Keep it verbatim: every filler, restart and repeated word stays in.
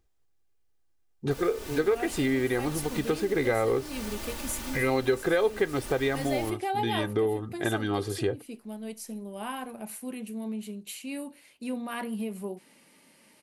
Yo creo, yo creo que sí, viviríamos un poquito segregados. O que que Digamos, significa yo creo que no segredo? Mas aí estaríamos fica legal, porque eu fico viviendo en la pensando, o misma que que sociedad. significa uma noite sem luar, a fúria de um homem gentil e o mar em revolta.